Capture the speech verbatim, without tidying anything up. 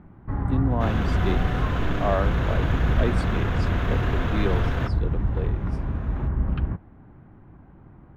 Inline skates are like ice skates, but with wheels instead of blades.